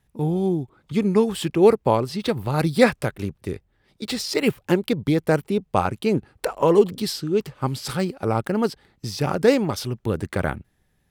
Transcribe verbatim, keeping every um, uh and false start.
اوہ! یہ نوٚو سٹور پالیسی چھےٚ واریاہ تکلیف دہ۔ یہ چھےٚ صرف امہ کہ بے ترتیب پارکنگ تہٕ آلودگی سۭتۍ ہمسایہ علاقن منٛز زیادٕ مسلہٕ پٲدٕ کران۔